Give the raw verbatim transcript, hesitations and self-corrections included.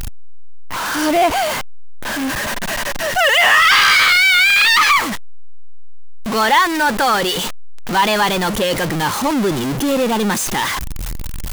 あれご覧の通り、我々の計画が本部に受け入れられました。